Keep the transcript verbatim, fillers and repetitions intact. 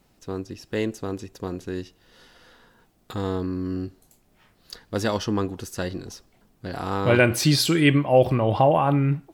zwanzig, Spain zwanzig zwanzig, ähm, was ja auch schon mal ein gutes Zeichen ist. Weil, A, weil dann ziehst du eben auch Know-how an